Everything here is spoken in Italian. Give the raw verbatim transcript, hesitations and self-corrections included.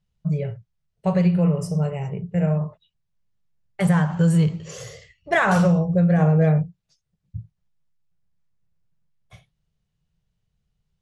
Oddio, un po' pericoloso magari, però... Esatto, sì. Brava comunque, brava, brava.